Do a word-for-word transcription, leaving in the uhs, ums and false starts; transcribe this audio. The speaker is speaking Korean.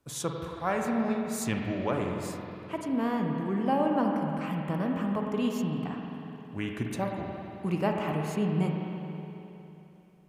surprisingly simple ways. 하지만 놀라울 만큼 간단한 방법들이 있습니다. We could tackle. 우리가 다룰 수 있는